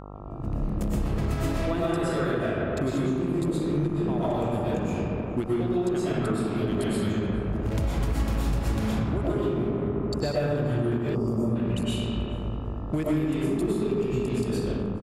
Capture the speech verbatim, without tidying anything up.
with full tempers introducing seven hundred with the exclusive system.